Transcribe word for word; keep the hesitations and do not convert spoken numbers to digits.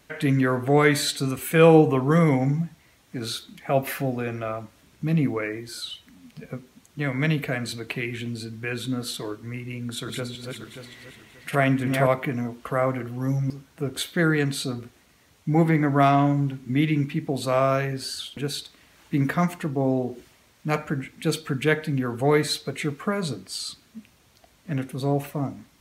Your voice to the fill the room is helpful in uh, many ways. Uh, you know, many kinds of occasions in business or meetings or just, just, just trying to talk in a crowded room. The experience of moving around, meeting people's eyes, just being comfortable, not pro just projecting your voice, but your presence. And it was all fun.